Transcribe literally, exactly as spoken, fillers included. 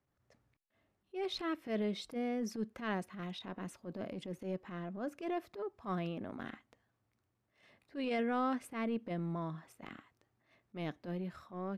یه شب فرشته زودتر از هر شب از خدا اجازه پرواز گرفت و پایین اومد. توی راه سری به ماه زد. مقداری خاک